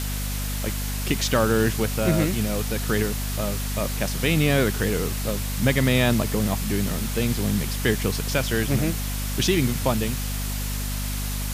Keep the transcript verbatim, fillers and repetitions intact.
like Kickstarters with uh, mm-hmm. you know, the creator of, of Castlevania, the creator of, of Mega Man, like going off and doing their own things and wanting to make spiritual successors mm-hmm. and then receiving funding.